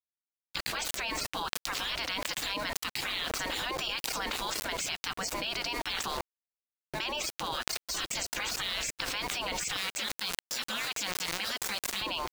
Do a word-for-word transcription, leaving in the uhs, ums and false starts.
Equestrian sports provided entertainment for crowds and honed the excellent horsemanship that was needed in battle. Many sports, such as dressage, eventing and skydiving, have origins in military training,